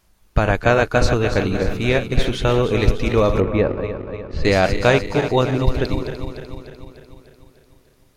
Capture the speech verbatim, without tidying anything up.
Para cada caso de caligrafía es usado el estilo apropiado, sea arcaico o administrativo.